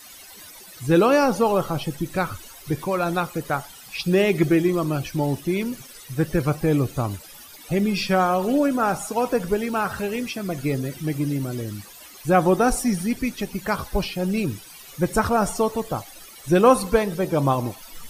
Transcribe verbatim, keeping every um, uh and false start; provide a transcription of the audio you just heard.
זה לא יעזור לך שתיקח בכל ענף את השני הגבלים המשמעותיים ותבטל אותם. הם יישארו עם העשרות הגבלים האחרים שמגינים עליהם. זה עבודה סיזיפית שתיקח פה שנים, וצריך לעשות אותה. זה לא זבנג וגמרנו.